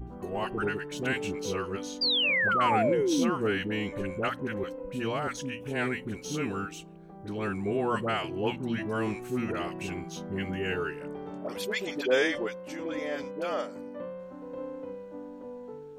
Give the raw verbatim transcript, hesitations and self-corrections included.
Cooperative Extension Service about a new survey being conducted with Pulaski County consumers to learn more about locally grown food options in the area. I'm speaking today with Julianne Dunn.